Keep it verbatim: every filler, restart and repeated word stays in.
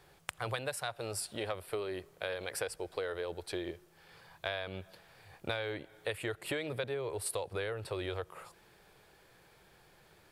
And when this happens, you have a fully um, accessible player available to you. Um, now, if you're queuing the video, it will stop there until the user